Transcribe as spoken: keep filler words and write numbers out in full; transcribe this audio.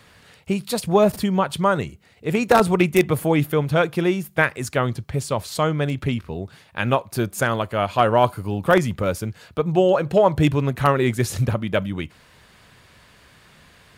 He's just worth too much money. If he does what he did before he filmed Hercules, that is going to piss off so many people, and not to sound like a hierarchical crazy person, but more important people than currently exist in W W E.